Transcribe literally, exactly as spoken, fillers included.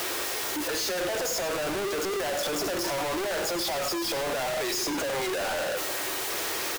شرکت سازنده اجازه دسترسی به تمامی اجزای شخصی شما در فیسبوک را می‌دهد.